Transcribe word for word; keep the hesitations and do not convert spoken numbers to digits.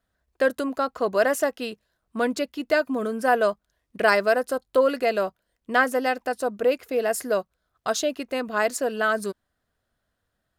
तर तुमकां खबर आसा की, म्हणचे कित्याक म्हणून जालो, ड्रायव्हराचो तोल गेलो, ना जाल्यार ताचो ब्रेक फेल आसलो, अशें कितें भायर सरलां आजून